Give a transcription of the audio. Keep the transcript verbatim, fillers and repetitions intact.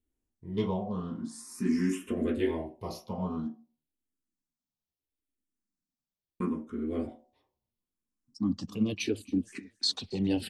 Mais bon, heu, c'est juste, on va dire, un passe-temps, heu, donc heu, voilà. Donc tu es très nature, tu ce que tu aimes bien